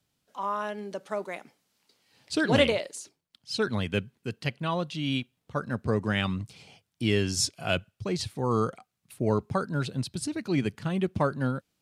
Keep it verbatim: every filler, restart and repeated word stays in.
on the program. Certainly. What it is. Certainly. The, the Technology Partner Program is a place for, for partners, and specifically the kind of partner